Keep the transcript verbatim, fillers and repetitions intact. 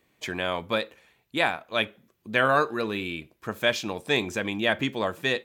now. But yeah, like there aren't really professional things. I mean, yeah, people are fit